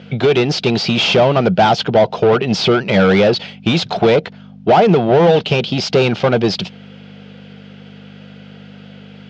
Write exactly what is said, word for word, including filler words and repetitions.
good instincts he's shown on the basketball court in certain areas. He's quick. Why in the world can't he stay in front of his defense?